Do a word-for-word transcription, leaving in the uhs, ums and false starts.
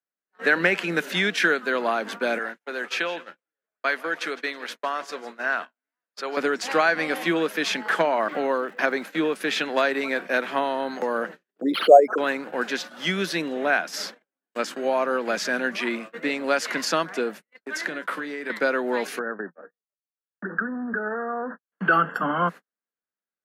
They're making the future of their lives better and for their children by virtue of being responsible now. So whether it's driving a fuel-efficient car or having fuel-efficient lighting at, at home or recycling or just using less, less water, less energy, being less consumptive, it's going to create a better world for everybody. green girl dot com